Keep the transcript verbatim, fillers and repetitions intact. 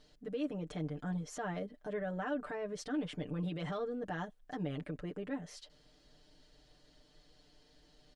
The bathing attendant on his side uttered a loud cry of astonishment when he beheld in the bath a man completely dressed.